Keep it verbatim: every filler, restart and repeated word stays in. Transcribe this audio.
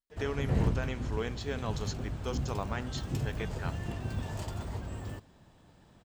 té una important influència en els escriptors alemanys d'aquest camp.